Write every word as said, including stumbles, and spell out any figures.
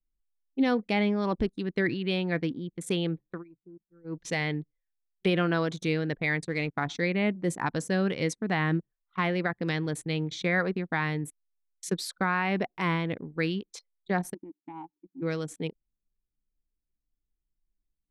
you know, getting a little picky with their eating, or they eat the same three food groups and they don't know what to do and the parents are getting frustrated, this episode is for them. Highly recommend listening. Share it with your friends. Subscribe and rate Just if you are listening